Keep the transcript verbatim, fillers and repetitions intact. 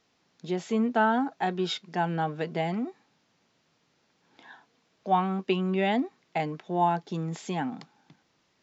Jacintha Abisheganaden, Hwang Peng Yuan and Phua Kin Siang.